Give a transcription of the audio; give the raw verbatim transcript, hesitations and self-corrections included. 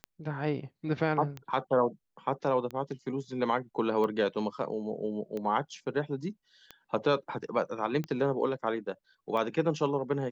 ده حقيقي، ده حت- فعلا. حتى لو حتى لو دفعت الفلوس اللي معاك كلها ورجعت وما خ... وما وما- وما عادش في الرحله دي، هت... هتبقى اتعلمت اللي انا بقول لك عليه ده، وبعد كده ان شاء الله ربنا